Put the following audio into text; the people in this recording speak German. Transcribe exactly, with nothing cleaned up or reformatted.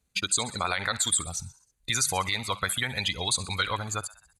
Stützung im Alleingang zuzulassen. Dieses Vorgehen sorgt bei vielen N G Os und Umweltorganisationen